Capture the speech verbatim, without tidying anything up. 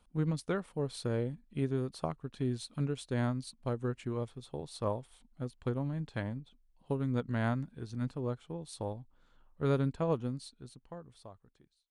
We must therefore say either that Socrates understands by virtue of his whole self, as Plato maintained, holding that man is an intellectual soul, or that intelligence is a part of Socrates.